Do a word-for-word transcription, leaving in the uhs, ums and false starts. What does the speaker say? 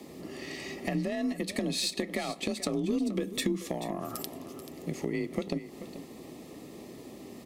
And then it's going to stick out just a little bit too far. If we put the